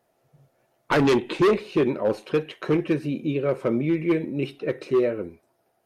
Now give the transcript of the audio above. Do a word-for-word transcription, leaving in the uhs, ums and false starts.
Einen Kirchenaustritt könnte sie ihrer Familie nicht erklären.